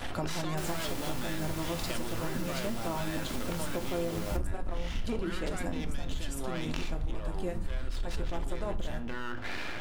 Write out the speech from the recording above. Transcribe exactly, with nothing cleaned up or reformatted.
Kampania zawsze trochę nerwowości za to niesie, to on tym spokojem rozdawał, dzielił się z nami, z nami wszystkimi i to było takie, takie bardzo dobre.